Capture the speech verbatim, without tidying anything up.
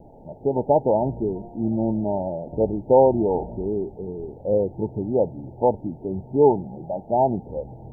ma si è votato anche in un uh, territorio che eh, è crocevia di forti tensioni, nei Balcani, cioè